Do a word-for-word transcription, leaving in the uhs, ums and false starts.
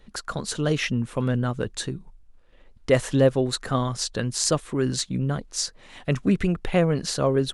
takes consolation from another too. Death levels caste, and sufferers unites, and weeping parents are as